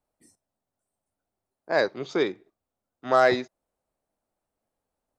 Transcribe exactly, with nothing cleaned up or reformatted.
É, não sei. Mas